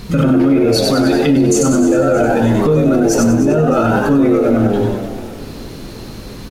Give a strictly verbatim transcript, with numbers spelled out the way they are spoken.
Termoides fue ensambladora del código ensamblado a código de máquina.